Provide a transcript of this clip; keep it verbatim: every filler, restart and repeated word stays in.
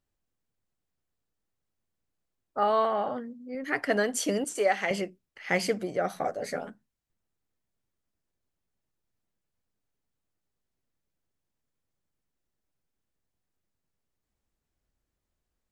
哦，因为它可能情节还是还是比较好的，是吧？